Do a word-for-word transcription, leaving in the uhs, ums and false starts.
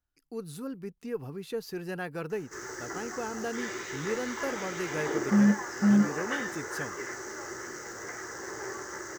उज्ज्वल वित्तीय भविष्य सिर्जना गर्दै तपाईँको आम्दानी निरन्तर बढ्दै गएको देखेर हामी रोमाञ्चित छौँ!